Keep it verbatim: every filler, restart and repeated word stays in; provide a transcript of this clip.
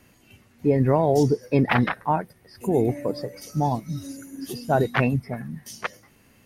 He enrolled in an art school for six months to study painting.